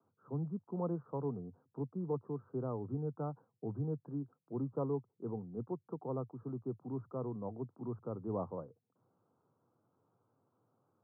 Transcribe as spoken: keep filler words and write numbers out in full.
সঞ্জীব কুমারের স্মরণে প্রতি বছর সেরা অভিনেতা, অভিনেত্রী, পরিচালক এবং নেপথ্য কলাকুশলীকে পুরস্কার ও নগদ পুরস্কার দেওয়া হয়।